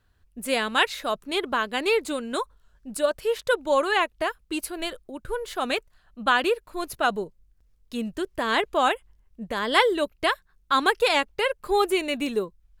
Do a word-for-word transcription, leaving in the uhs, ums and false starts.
যে আমার স্বপ্নের বাগানের জন্য যথেষ্ট বড় একটা পিছনের উঠোন সমেত বাড়ির খোঁজ পাব, কিন্তু তারপর দালাল লোকটা আমাকে একটার খোঁজ এনে দিল!